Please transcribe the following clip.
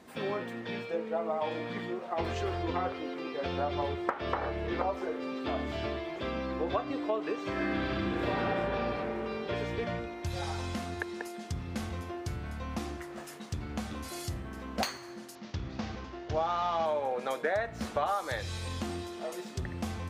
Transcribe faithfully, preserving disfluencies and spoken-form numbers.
If you want to use the drama, I will give you, I will show you how to do the drama. You have the well, what do you call this? This is it. Wow, now that's fun, man.